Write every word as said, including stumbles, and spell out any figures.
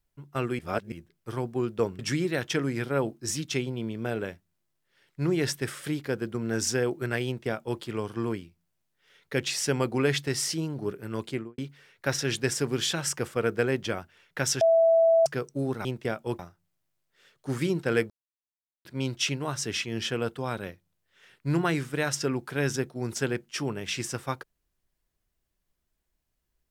al lui David, robul Domnului. Nelegiuirea celui rău, zice inimii mele, nu este frică de Dumnezeu înaintea ochilor lui, căci se măgulește singur în ochii lui ca să-și desăvârșească fără de legea, ca să-și facă ura înaintea ochilor. Cuvintele mincinoase și înșelătoare, nu mai vrea să lucreze cu înțelepciune și să facă